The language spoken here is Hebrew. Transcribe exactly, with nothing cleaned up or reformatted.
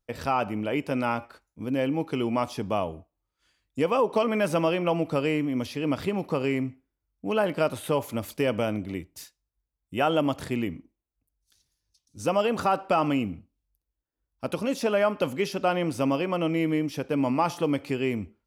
אחד עם להיט ענק ונעלמו כלעומת שבאו. יבואו כל מיני זמרים לא מוכרים עם השירים הכי מוכרים, ואולי לקראת הסוף נפתיע באנגלית. יאללה מתחילים. זמרים חד פעמיים. התוכנית של היום תפגיש אותנו עם זמרים אנונימיים שאתם ממש לא מכירים,